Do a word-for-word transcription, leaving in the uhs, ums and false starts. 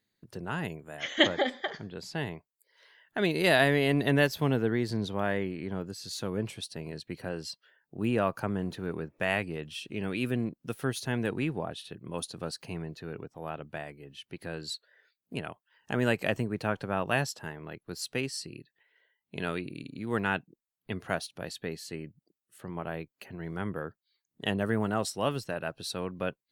denying that, but I'm just saying. I mean, yeah, I mean, and, and that's one of the reasons why, you know, this is so interesting is because we all come into it with baggage. You know, even the first time that we watched it, most of us came into it with a lot of baggage because, you know, I mean, like I think we talked about last time, like with Space Seed, you know, you were not impressed by Space Seed from what I can remember. And everyone else loves that episode, but